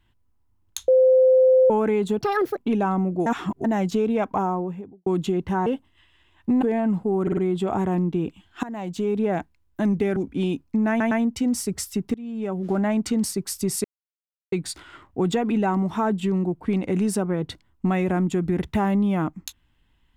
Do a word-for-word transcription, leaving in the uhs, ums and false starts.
Hoorejo tan fuɗɗi laamugo ha Nigeria ɓaawo heɓugo jeytare. Noy on hoorejo arande ha Nigeria nder duuɓi nineteen sixty-three yahugo nineteen sixty-six o jaɓi laamu ha jungo Queen Elizabeth Mairamjo Birtaniya.